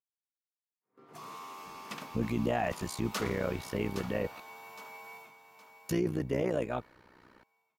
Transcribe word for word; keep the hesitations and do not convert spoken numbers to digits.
Look at that, it's a superhero, he saved the day. Save the day? Like, I'll